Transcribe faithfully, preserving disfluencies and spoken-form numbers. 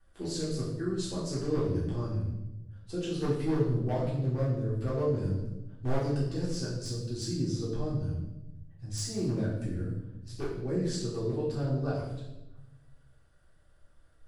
full sense of irresponsibility upon him, such as they feel who, walking among their fellow men, know that the death sentence of disease is upon them, and seeing that fear is but waste of the little time left.